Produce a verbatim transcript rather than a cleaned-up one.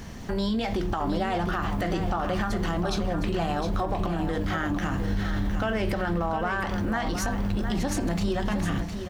วันนี้เนี่ยติดต่อไม่ได้แล้วค่ะแต่ติดต่อได้ครั้งสุดท้ายเมื่อชั่วโมงที่แล้วเขาบอกกำลังเดินทางค่ะก็เลยกำลังรอว่าน่าอีกสักอีกสักสิบนาทีแล้วกันค่ะ